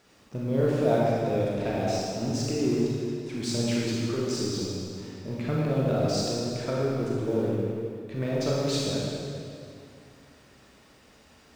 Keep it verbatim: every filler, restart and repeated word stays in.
The mere fact that they have passed unscathed through centuries of criticism and come down to us still covered with glory commands our respect.